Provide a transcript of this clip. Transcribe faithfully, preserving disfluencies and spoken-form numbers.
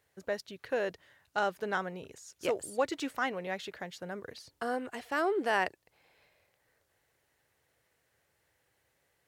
as best you could of the nominees. So yes. What did you find when you actually crunched the numbers? Um, I found that